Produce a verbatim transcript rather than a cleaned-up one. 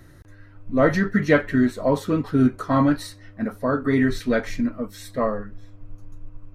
Larger projectors also include comets and a far greater selection of stars.